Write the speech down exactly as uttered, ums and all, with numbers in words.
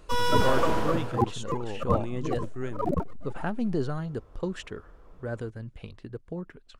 The large break and stroll on the edge of the grim, of having designed a poster rather than painted a portrait.